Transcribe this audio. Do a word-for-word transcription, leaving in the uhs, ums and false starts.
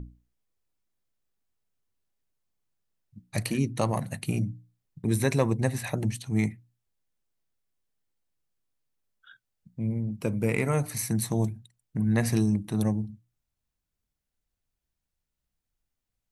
اكيد طبعا اكيد، وبالذات لو بتنافس حد مش طبيعي. مم، طب ايه رأيك في السنسول والناس اللي بتضربه؟